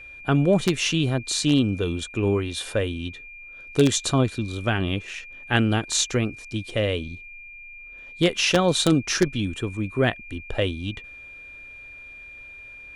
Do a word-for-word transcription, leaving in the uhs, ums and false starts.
And what if she had seen those glories fade, those titles vanish, and that strength decay? Yet shall some tribute of regret be paid?